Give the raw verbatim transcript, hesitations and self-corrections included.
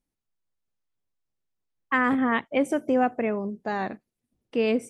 Ajá, eso te iba a preguntar, que